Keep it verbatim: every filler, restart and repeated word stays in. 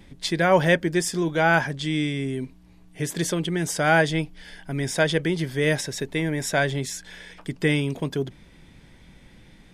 Tirar o rap desse lugar de restrição de mensagem. A mensagem é bem diversa. Você tem mensagens que têm conteúdo